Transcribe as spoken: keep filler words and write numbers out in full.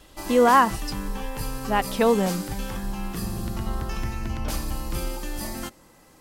He laughed. That killed him.